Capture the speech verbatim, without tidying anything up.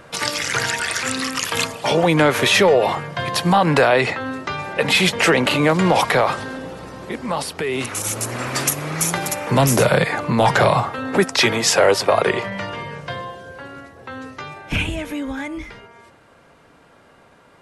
All we know for sure, it's Monday, and she's drinking a mocha. It must be Monday Mocha with Ginny Sarasvati. Hey everyone.